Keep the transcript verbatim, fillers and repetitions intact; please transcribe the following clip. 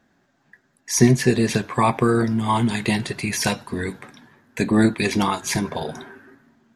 Since it is a proper non-identity subgroup, the group is not simple.